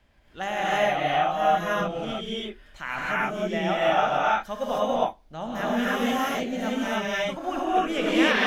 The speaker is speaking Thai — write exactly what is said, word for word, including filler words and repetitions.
แล้วแล้วพี่ถามเขาดีแล้วเขาก็บอกน้องทำไงพี่ทำไงเขาก็พูดกับพี่อย่างเงี้ย